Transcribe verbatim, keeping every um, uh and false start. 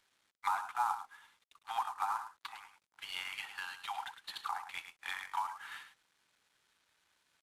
meget klart, hvor der var ting, vi ikke havde gjort tilstrækkeligt øh, godt.